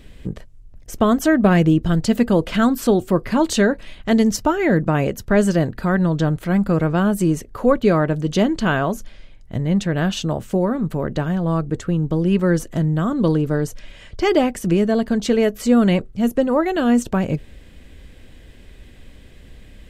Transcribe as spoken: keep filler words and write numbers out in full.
Sponsored by the Pontifical Council for Culture and inspired by its president, Cardinal Gianfranco Ravasi's Courtyard of the Gentiles, an international forum for dialogue between believers and non-believers, TEDx Via della Conciliazione has been organized by a